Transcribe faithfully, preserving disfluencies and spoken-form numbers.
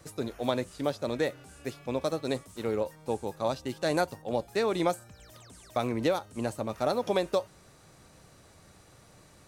ゲストにお招きしましたので、ぜひこの方とねいろいろトークを交わしていきたいなと思っております。番組では皆様からのコメント